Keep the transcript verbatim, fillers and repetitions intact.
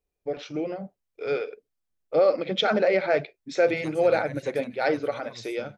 برشلونة آآ، آه ما كانش عامل أي حاجة، بسبب إيه؟ إن هو لاعب مزاجنجي عايز راحة نفسية.